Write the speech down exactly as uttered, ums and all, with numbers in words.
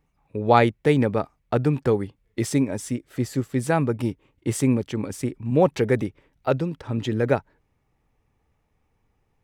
ꯋꯥꯏ ꯇꯩꯅꯕ ꯑꯗꯨꯝ ꯇꯧꯏ ꯏꯁꯤꯡ ꯑꯁꯤ ꯐꯤꯁꯨ ꯐꯤꯖꯥꯝꯕꯒꯤ ꯏꯁꯤꯡ ꯃꯆꯨꯝ ꯑꯁꯤ ꯃꯣꯠꯇ꯭ꯔꯒꯗꯤ ꯑꯗꯨꯝ ꯊꯝꯖꯤꯜꯂꯒ